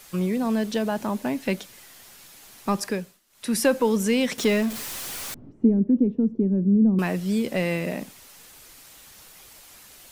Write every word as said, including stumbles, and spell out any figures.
ennuyeux dans notre job à temps plein. Fait que, en tout cas, tout ça pour dire que c'est un peu quelque chose qui est revenu dans ma vie. Euh,